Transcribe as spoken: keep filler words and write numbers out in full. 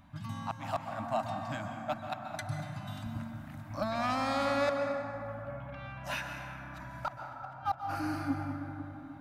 I'll be huffing and puffing too. uh...